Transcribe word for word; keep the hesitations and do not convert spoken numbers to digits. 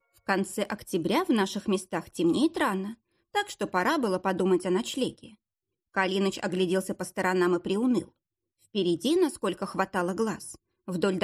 В конце октября в наших местах темнеет рано, так что пора было подумать о ночлеге. Калиныч огляделся по сторонам и приуныл. Впереди, насколько хватало глаз, вдоль